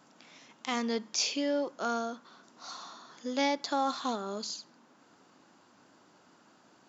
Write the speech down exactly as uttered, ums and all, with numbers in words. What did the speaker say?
and to a little house.